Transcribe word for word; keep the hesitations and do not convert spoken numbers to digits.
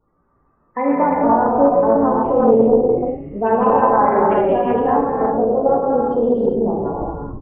Hainbat batzuk aldatzen ditu, galara eta etxarrita, protokoloak utzi izan.